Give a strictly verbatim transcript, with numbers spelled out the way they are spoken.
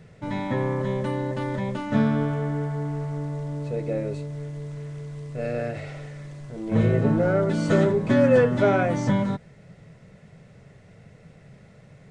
So it goes, uh, I need to know some good advice.